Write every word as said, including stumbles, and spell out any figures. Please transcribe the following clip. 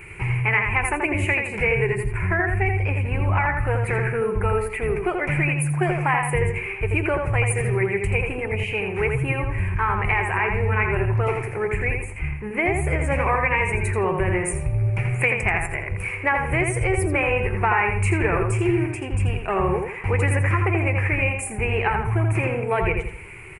And I have something to show you today that is perfect if you are a quilter who goes to quilt retreats, quilt classes, if you go places where you're taking your machine with you, um, as I do when I go to quilt retreats. This is an organizing tool that is fantastic. Now this is made by Tutto, T U T T O, which is a company that creates the um, quilting luggage.